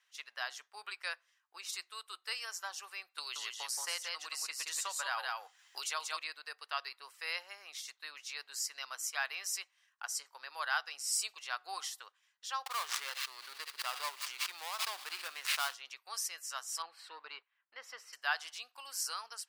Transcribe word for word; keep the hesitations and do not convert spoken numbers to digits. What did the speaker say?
Utilidade Pública, o Instituto Teias da Juventude, com sede no município de Sobral. O de autoria do deputado Heitor Ferrer instituiu o Dia do Cinema Cearense, a ser comemorado em cinco de agosto. Já o projeto do deputado Aldir Mota obriga a mensagem de conscientização sobre necessidade de inclusão das